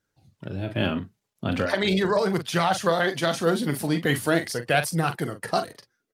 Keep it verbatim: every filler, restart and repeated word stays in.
I'd have him undrafted. I mean, you're rolling with Josh Ryan, Josh Rosen, and Felipe Franks. Like, that's not going to cut it.